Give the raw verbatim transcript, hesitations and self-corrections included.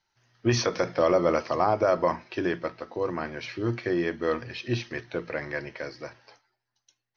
Visszatette a levelet a ládába, kilépett a kormányos fülkéjéből, és ismét töprengeni kezdett.